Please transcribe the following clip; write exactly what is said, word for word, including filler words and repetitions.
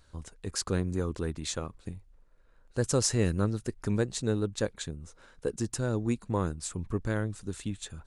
exclaimed the old lady sharply. "Let us hear none of the conventional objections that deter weak minds from preparing for the future